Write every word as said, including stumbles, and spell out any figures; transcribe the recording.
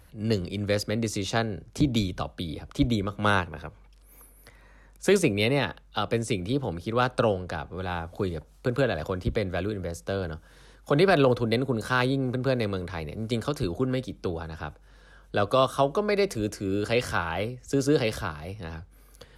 หนึ่ง investment decision ที่ดีต่อปีครับที่ดีมากๆนะครับซึ่งสิ่งนี้เนี่ยเอ่อเป็นสิ่งที่ผมคิดว่าตรงกับเวลาคุยกับเพื่อนๆหลายๆคนที่เป็น value investor เนาะคนที่เป็นลงทุนเน้นคุณค่ายิ่งเพื่อนๆในเมืองไทยเนี่ยจริงๆเขาถือหุ้นไม่กี่ตัวนะครับแล้วก็เขาก็ไม่ได้ถือถือขายขายซื้อซื้อขายขายนะครับ